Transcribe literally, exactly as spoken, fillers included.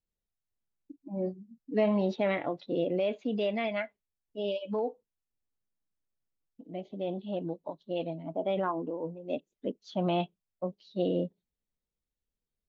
อืมเรื่องนี้ใช่ไหมโอเค Resident ได้นะ Playbook Resident Playbook โอเคเดี๋ยวนะจะได้ลองดูใน Netflix ใช่ไหมโอเค